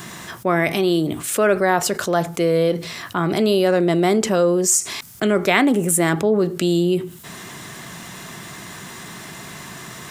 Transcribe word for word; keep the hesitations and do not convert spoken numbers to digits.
where any you know, photographs are collected, um, any other mementos. An organic example would be